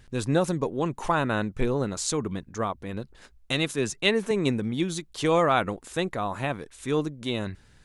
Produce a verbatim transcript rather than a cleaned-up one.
There's nothing but one quinine pill and a Sodamint drop in it, and if there's anything in the music cure, I don't think I'll have it filled again.